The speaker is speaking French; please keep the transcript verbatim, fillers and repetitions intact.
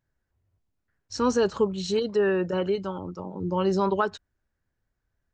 sans être obligé de d'aller dans, dans, dans les endroits